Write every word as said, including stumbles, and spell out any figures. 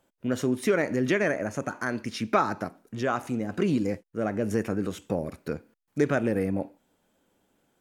Una soluzione del genere era stata anticipata già a fine aprile dalla Gazzetta dello Sport. Ne parleremo.